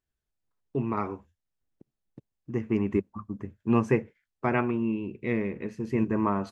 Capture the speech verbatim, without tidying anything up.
Un mago, definitivamente. No sé, para mí eh, se siente más